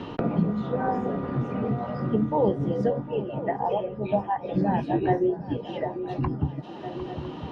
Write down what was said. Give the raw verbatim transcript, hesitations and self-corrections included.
imbuzi zo kwirinda abatubaha Imana n'abigisha